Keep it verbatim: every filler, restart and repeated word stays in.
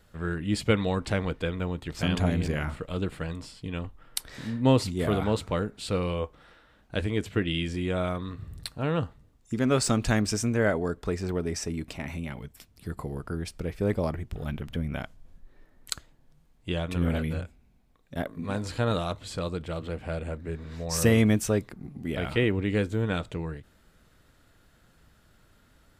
You spend more time with them than with your family. Sometimes, and yeah. For other friends, you know, most yeah. for the most part. So I think it's pretty easy. Um, I don't know. Even though sometimes, isn't there at workplaces where they say you can't hang out with your coworkers? But I feel like a lot of people end up doing that. Yeah, I've Do never you know had I mean? that. Yeah. Mine's kind of the opposite. All the jobs I've had have been more... Same. It's like, yeah. Like, hey, what are you guys doing after work?